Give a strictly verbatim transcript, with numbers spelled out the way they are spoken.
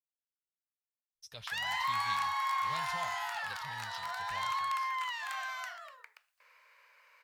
Discussion on T V went off the tangent to politics.